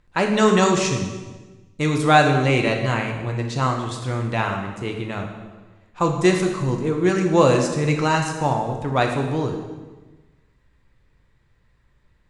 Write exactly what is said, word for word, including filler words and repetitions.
I'd no notion. It was rather late at night when the challenge was thrown down and taken up. How difficult it really was to hit a glass ball with a rifle bullet.